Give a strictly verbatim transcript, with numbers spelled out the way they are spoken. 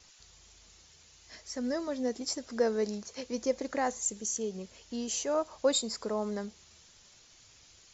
Со мной можно отлично поговорить, ведь я прекрасный собеседник и еще очень скромно.